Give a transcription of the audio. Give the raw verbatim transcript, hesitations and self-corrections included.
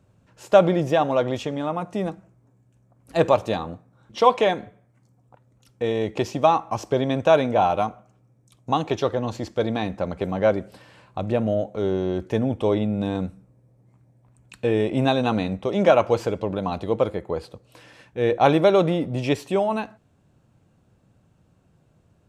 Stabilizziamo la glicemia la mattina e partiamo. Ciò che, eh, che si va a sperimentare in gara, ma anche ciò che non si sperimenta, ma che magari abbiamo eh, tenuto in, eh, in allenamento, in gara può essere problematico. Perché questo? Eh, a livello di digestione,